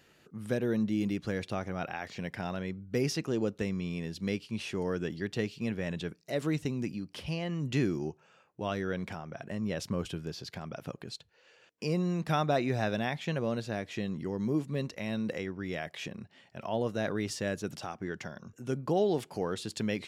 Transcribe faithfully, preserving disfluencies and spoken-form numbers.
veteran D and D players talking about action economy. Basically what they mean is making sure that you're taking advantage of everything that you can do while you're in combat. And yes, most of this is combat focused. In combat, you have an action, a bonus action, your movement, and a reaction. And all of that resets at the top of your turn. The goal, of course, is to make